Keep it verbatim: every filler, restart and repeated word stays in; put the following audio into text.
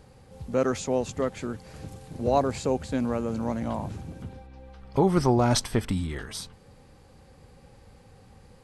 Better soil structure, water soaks in rather than running off. Over the last fifty years,